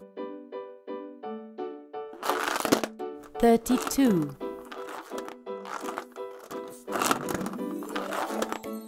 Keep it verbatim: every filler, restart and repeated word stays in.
thirty-two.